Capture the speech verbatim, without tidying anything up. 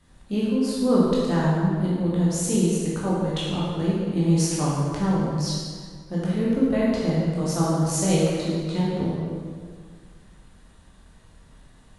Eagle swooped down and would have seized the culprit roughly in his strong talons, but the hoopoe begged him for someone's sake to be gentle.